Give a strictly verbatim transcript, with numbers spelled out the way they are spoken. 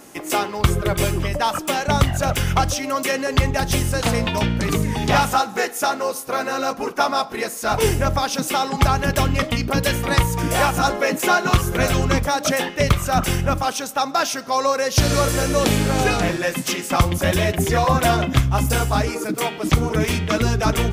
Piazza nostra perché dà speranza a chi non tiene niente, a chi si sente oppresso. La salvezza nostra ne la portiamo appresso, ne faccia sta lontana da ogni tipo di stress. La salvezza nostra è l'unica certezza, ne faccia sta in bacio colore c'è l'orme nostra. E le ci sa un seleziona, a sta paese troppo scuro, idolo da